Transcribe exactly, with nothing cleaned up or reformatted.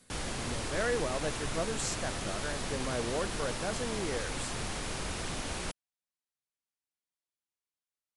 You know very well that your brother's stepdaughter has been my ward for a dozen years.